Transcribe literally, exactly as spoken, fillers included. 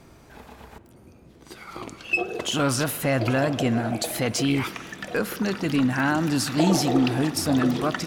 Joseph Fedler, genannt Fatty, öffnete den Hahn des riesigen hölzernen Bottichs